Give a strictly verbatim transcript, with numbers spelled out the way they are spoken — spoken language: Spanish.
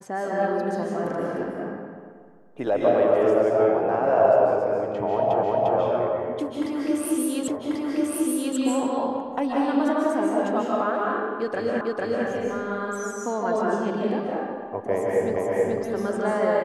Pasado, me sacó y la mayoría sabe como nada, o sea, es muy choncha, choncha. Yo creo que sí, yo creo que sí, es como, hay una masa que sabe mucho a pan y otra, y otra que es más, como más ligerita. Ok, me, me gusta más la